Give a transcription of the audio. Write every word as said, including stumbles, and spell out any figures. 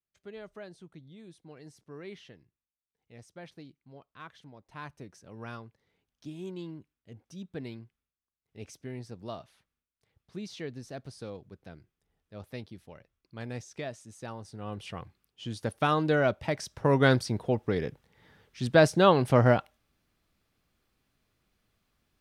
entrepreneur friends who could use more inspiration and especially more actionable tactics around gaining a deepening an experience of love. Please share this episode with them. They'll thank you for it. My next guest is Alison Armstrong. She's the founder of P E X Programs Incorporated. She's best known for her